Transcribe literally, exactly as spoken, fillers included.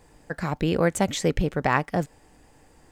copy, or it's actually a paperback of